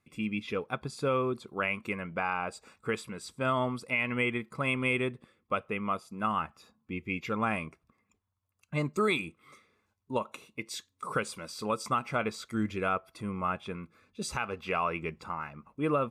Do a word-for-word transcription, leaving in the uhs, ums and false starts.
T V show episodes, Rankin and Bass, Christmas films, animated, claymated, but they must not be feature length. And three, look, it's Christmas, so let's not try to Scrooge it up too much and just have a jolly good time. We love